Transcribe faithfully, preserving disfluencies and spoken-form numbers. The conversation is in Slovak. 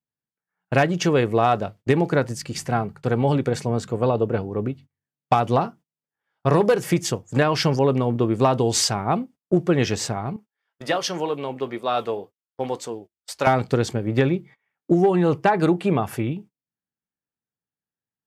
Radičovej vláda demokratických strán, ktoré mohli pre Slovensko veľa dobrého urobiť, padla. Robert Fico v ďalšom volebnom období vládol sám, úplne že sám. V ďalšom volebnom období vládol pomocou strán, ktoré sme videli. Uvoľnil tak ruky mafii,